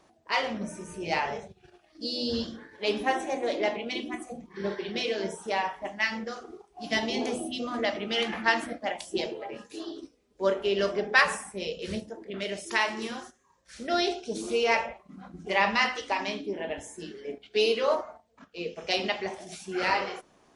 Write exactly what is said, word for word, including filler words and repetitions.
a las necesidades. Y la infancia, la primera infancia es lo primero, decía Fernando, y también decimos la primera infancia es para siempre, porque lo que pase en estos primeros años no es que sea dramáticamente irreversible, pero eh, porque hay una plasticidad